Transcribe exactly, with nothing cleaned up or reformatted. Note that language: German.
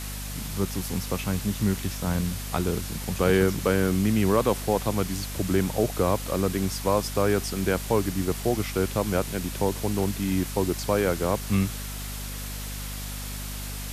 wird es uns wahrscheinlich nicht möglich sein, alle Synchronsprecher. Bei, bei Mimi Rutherford haben wir dieses Problem auch gehabt, allerdings war es da jetzt in der Folge, die wir vorgestellt haben, wir hatten ja die Talkrunde und die Folge zwei ja gehabt, hm.